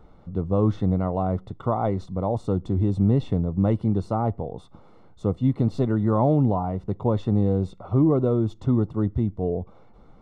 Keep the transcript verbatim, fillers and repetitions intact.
devotion in our life to Christ, but also to his mission of making disciples. So if you consider your own life, the question is, who are those two or three people